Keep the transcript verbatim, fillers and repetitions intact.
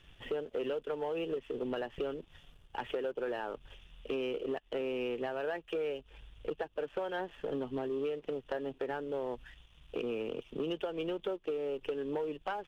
el otro móvil de circunvalación hacia el otro lado. Eh, la, eh, la verdad es que estas personas, los malvivientes, están esperando eh, minuto a minuto que, que el móvil pase,